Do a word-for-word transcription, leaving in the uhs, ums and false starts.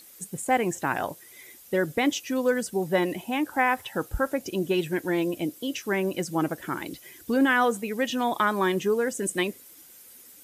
is the setting style. Their bench jewelers will then handcraft her perfect engagement ring, and each ring is one of a kind. Blue Nile is the original online jeweler since nineteen